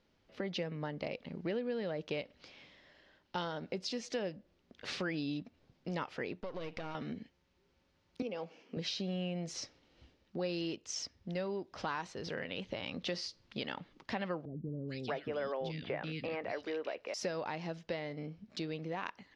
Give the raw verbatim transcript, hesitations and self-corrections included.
for Gym Monday. I really, really like it. Um, it's just a free, not free, but like, um, you know, machines, weights, no classes or anything, just, you know, kind of a regular, regular old gym. gym. And I really like it. So I have been doing that.